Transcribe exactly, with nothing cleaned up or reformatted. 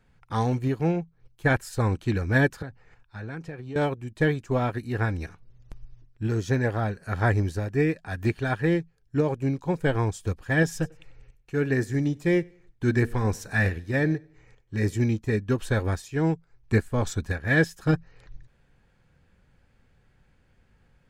à environ quatre cents kilomètres à l'intérieur du territoire iranien. Le général Rahimzadeh a déclaré lors d'une conférence de presse que les unités de défense aérienne, les unités d'observation des forces terrestres